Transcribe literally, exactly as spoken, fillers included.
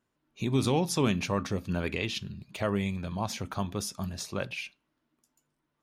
He was also in charge of navigation, carrying the master compass on his sledge.